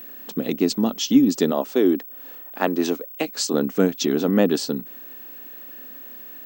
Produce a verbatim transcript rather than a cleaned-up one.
Nutmeg is much used in our food and is of excellent virtue as a medicine.